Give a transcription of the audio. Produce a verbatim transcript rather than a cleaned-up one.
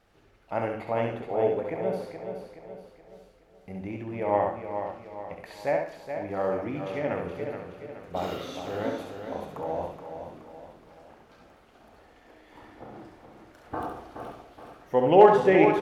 and inclined to all wickedness? Indeed we are, except we are regenerated by the Spirit of God. From Lord's Day